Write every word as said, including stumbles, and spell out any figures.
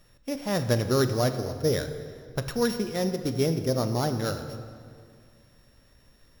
It has been a very delightful affair, but towards the end it began to get on my nerves.